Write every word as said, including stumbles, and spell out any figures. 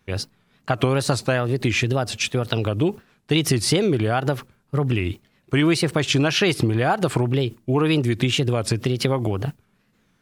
который составил в две тысячи двадцать четвёртом году тридцать семь миллиардов рублей, превысив почти на шесть миллиардов рублей уровень две тысячи двадцать третьего года.